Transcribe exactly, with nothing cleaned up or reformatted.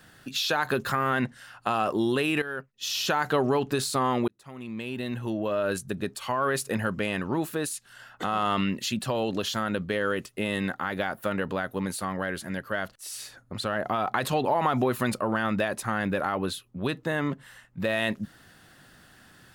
Chaka Khan. Uh, later, Chaka wrote this song with Tony Maiden, who was the guitarist in her band Rufus. Um, she told LaShonda Barrett in I Got Thunder, Black Women Songwriters and Their Craft. I'm sorry. Uh, I told all my boyfriends around that time that I was with them that